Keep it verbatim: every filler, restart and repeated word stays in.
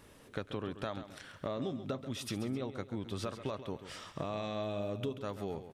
который там, ну, допустим, имел какую-то зарплату до того,